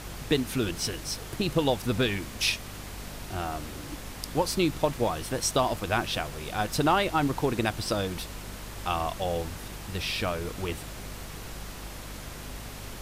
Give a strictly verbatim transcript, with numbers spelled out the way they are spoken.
Binfluencers, people of the Booge. Um, what's new pod-wise? Let's start off with that, shall we? Uh, tonight I'm recording an episode uh, of the show with